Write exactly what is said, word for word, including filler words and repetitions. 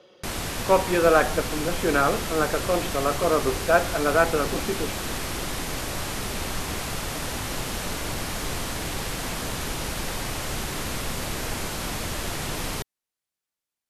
Còpia de l'acta fundacional en la que consta l'acord adoptat en la data de constitució.